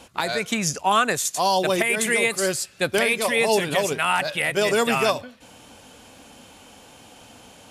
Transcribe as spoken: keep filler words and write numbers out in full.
I uh, think he's honest. Oh, the wait, Patriots, there you go, Chris. The there Patriots are just not getting Bill, it there we done. go.